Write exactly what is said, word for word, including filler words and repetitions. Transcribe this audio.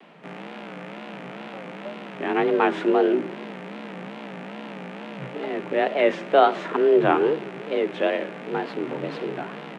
하나님 말씀은 구약 에스더 삼 장 일 절 말씀 보겠습니다.